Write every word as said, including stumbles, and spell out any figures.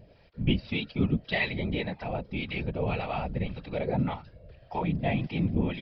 බිස්වික් YouTube channel එකෙන් ගෙන තවත් වීඩියෝ එකකට ඔයාලව ආදරෙන් එකතු කරගන්නවා. COVID nineteen